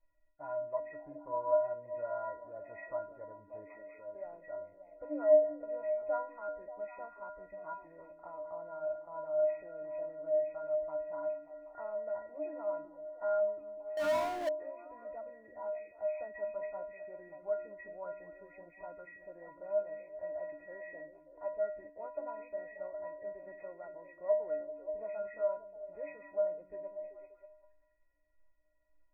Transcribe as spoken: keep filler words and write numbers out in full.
And lots of people, and uh, yeah, just trying to get invitations. So it's yeah. a challenge. But you know, we're so happy. We're so happy to have you uh, on our on our shows, anyways, on our podcast. Um, moving on. Um, how is the W E F Center for Cybersecurity working towards increasing cybersecurity awareness and education at both the organizational and individual levels globally? Because I'm sure this is one of the biggest